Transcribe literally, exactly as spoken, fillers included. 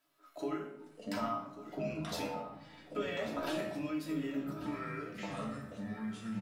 골, 공, 공증. 뼈에 많은 구멍이 생긴 그